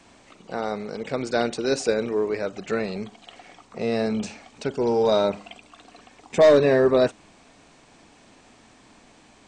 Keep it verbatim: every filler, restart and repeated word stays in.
um, and it comes down to this end where we have the drain. And took a little uh, trial and error, but I